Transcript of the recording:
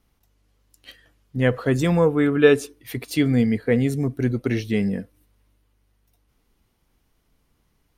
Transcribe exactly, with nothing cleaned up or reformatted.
Необходимо выявлять эффективные механизмы предупреждения.